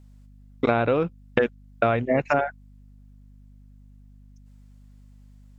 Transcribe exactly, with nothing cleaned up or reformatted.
Claro, eh, la vaina esa,